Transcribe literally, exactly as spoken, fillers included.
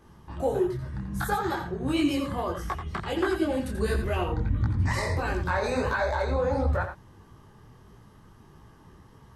cold. Summer really hot. I don't even want to wear bra or pants. Are you are, are you wearing bra?